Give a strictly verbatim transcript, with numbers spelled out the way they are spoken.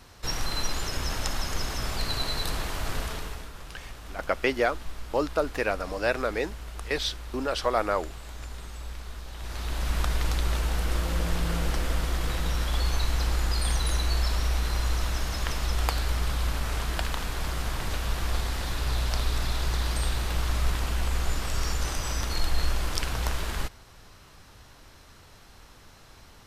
La capella, molt alterada modernament, és d'una sola nau.